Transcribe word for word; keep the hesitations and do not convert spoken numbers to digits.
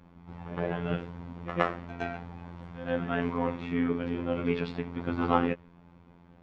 And, uh, and I'm going to leave the meter stick because it's on it.